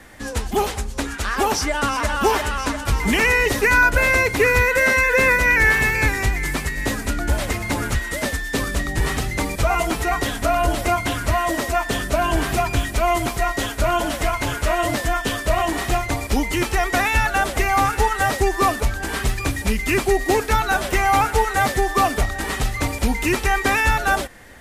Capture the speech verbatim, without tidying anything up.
Ukitembea na mke wangu na kugonga, nikikukuta na mke wangu na kugonga, ukitembea